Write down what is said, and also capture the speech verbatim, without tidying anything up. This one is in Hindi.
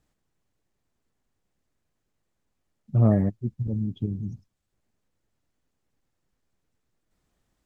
हाँ, ये करना चाहिए।